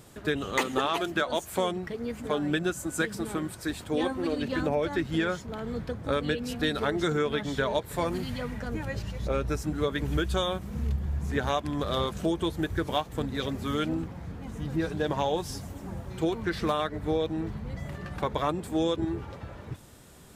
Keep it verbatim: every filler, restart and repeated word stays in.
Den äh, Namen der Opfer von mindestens sechsundfünfzig Toten, und ich bin heute hier äh, mit den Angehörigen der Opfer. Äh, das sind überwiegend Mütter. Sie haben äh, Fotos mitgebracht von ihren Söhnen, die hier in dem Haus totgeschlagen wurden, verbrannt wurden.